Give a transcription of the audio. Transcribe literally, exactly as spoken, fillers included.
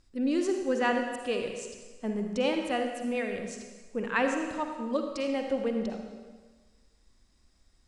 The music was at its gayest, and the dance at its merriest, when Eisenkopf looked in at the window.